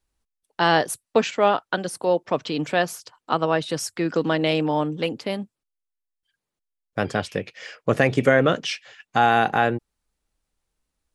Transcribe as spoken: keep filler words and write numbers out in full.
Uh, it's Bushra underscore property interest. Otherwise, just Google my name on LinkedIn. Fantastic. Well, thank you very much. Uh, and